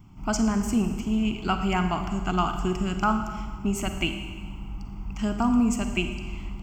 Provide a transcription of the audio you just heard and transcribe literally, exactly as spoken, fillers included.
เพราะฉะนั้นสิ่งที่เราพยายามบอกเธอตลอดคือเธอต้องมีสติเธอต้องมีสติ